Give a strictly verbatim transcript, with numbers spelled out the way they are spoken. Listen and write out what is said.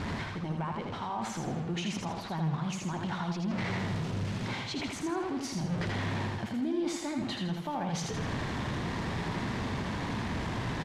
with no rabbit paths or bushy spots where mice might be hiding. She could smell wood smoke, a familiar scent from the forest.